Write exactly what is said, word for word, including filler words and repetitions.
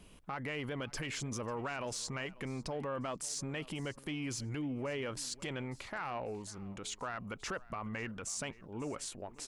I gave imitations of a rattlesnake and told her about Snaky McPhee's new way of skinning cows and described the trip I made to Saint Louis once.